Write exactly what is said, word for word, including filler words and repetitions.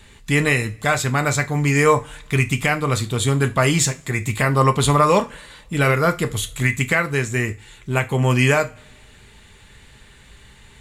Tiene, cada semana saca un video criticando la situación del país, criticando a López Obrador, y la verdad que pues criticar desde la comodidad